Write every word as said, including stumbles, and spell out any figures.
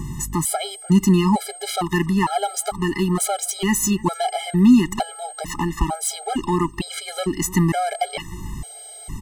استصعب نتنياهو في الضفة الغربية على مستقبل أي مسار سياسي وما أهمية الموقف الفرنسي والأوروبي في ظل استمرار